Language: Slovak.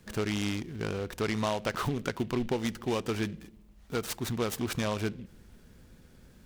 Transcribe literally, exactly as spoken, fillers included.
ktorý, ktorý mal takú, takú prúpovidku a to, že, skúsim povedať slušne, ale že